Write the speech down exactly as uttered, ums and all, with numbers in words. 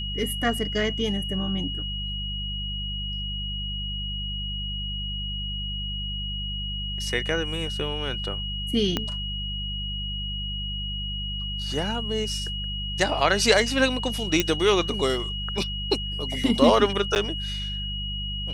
está cerca de ti en este momento? Cerca de mí en este momento. Sí. Ya ves. Ya, ahora sí, ahí sí me confundiste, porque yo que tengo la computadora enfrente de mí.